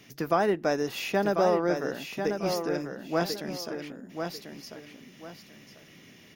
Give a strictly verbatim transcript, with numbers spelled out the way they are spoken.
It's divided by the Shenandoah River, the eastern, western section, western section, western section.